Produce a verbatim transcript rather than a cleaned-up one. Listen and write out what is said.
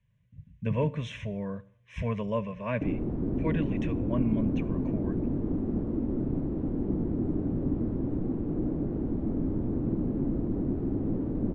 The vocals for For the Love of Ivy reportedly took one month to record.